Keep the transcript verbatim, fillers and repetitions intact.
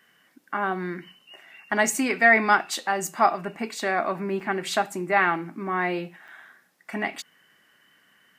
Um, and I see it very much as part of the picture of me kind of shutting down my connection.